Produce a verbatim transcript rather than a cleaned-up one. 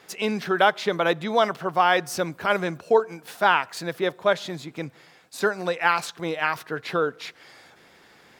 introduction, but I do want to provide some kind of important facts. And if you have questions, you can certainly ask me after church.